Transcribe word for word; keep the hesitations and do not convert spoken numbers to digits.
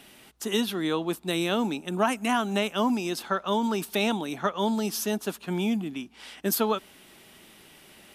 to Israel with Naomi. And right now, Naomi is her only family, her only sense of community. And so what